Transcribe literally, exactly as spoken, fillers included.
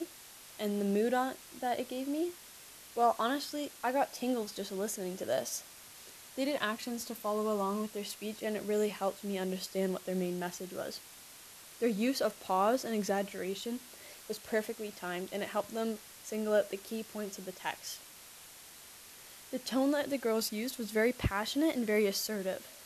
and the mood on that it gave me, well, honestly, I got tingles just listening to this. They did actions to follow along with their speech, and it really helped me understand what their main message was. Their use of pause and exaggeration was perfectly timed, and it helped them single out the key points of the text. The tone that the girls used was very passionate and very assertive.